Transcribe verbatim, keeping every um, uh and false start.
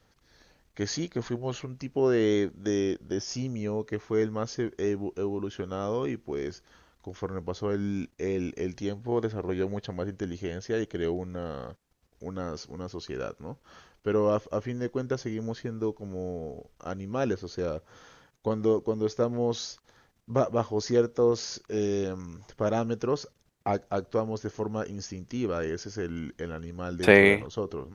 Que sí, que fuimos un tipo de, de, de simio que fue el más e- evo- evolucionado y pues conforme pasó el, el, el tiempo desarrolló mucha más inteligencia y creó una, unas- una sociedad, ¿no? Pero a, a fin de cuentas seguimos siendo como animales, o sea, cuando, cuando estamos ba- bajo ciertos em, parámetros, ac- actuamos de forma instintiva, y ese es el, el animal dentro de Sí, nosotros.